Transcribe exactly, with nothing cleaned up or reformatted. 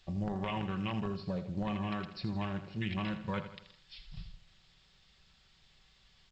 more rounder numbers like one hundred, two hundred, three hundred, but